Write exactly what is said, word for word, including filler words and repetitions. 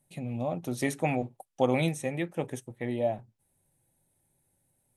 ¿no? Entonces, como por un incendio, creo que escogería